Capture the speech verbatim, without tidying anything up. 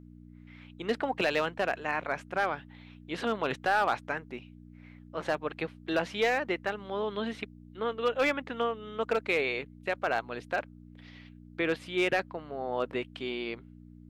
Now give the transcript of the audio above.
Y no es como que la levantara, la arrastraba. Y eso me molestaba bastante. O sea, porque lo hacía de tal modo, no sé si... no, obviamente no, no creo que sea para molestar. Pero sí era como de que...